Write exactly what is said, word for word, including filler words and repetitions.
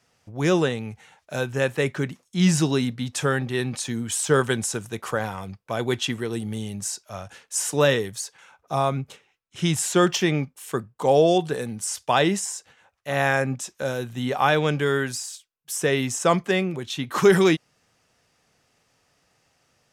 willing uh, that they could easily be turned into servants of the crown, by which he really means uh, slaves. Um, he's searching for gold and spice, and uh, the islanders say something, which he clearly